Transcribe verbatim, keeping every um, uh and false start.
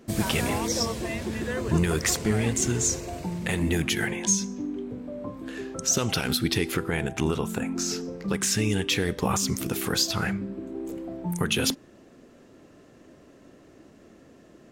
Beginnings, new experiences, and new journeys. Sometimes we take for granted the little things, like seeing a cherry blossom for the first time, or just